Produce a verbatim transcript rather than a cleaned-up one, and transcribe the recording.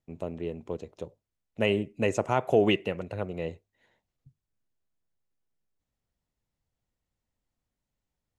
ตอนเรียนโปรเจกต์จบในในสภาพโควิดเนี่ยมันทำยังไง